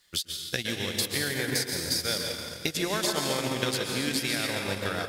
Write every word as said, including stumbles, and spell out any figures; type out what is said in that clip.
that you will experience in the sim. If you are someone who doesn't use the add-on linker app